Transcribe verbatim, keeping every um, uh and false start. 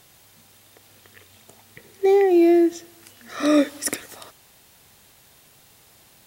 There he is. He's gonna fall.